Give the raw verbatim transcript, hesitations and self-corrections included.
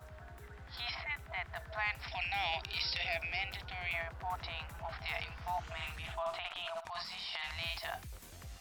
He said that the plan for now is to have mandatory reporting of their involvement before taking a position later.